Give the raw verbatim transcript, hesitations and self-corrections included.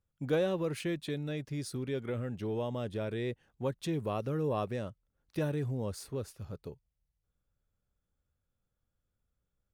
ગયા વર્ષે ચેન્નઈથી સૂર્યગ્રહણ જોવામાં જ્યારે વચ્ચે વાદળો આવ્યાં ત્યારે હું અસ્વસ્થ હતો.